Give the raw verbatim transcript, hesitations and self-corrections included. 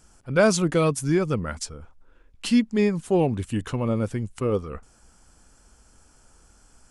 And as regards the other matter, keep me informed if you come on anything further.